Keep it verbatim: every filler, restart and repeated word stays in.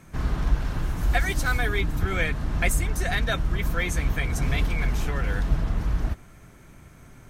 Every time I read through it, I seem to end up rephrasing things and making them shorter.